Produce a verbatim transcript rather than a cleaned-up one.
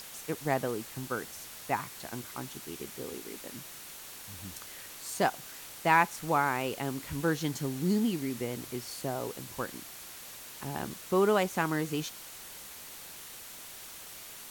it readily converts back to unconjugated bilirubin. Mm-hmm. So that's why um, conversion to lumirubin is so important. Um, photoisomerization